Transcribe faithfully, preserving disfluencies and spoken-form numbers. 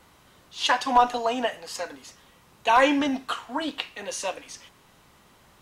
Chateau Montelena in the seventies. Diamond Creek in the seventies.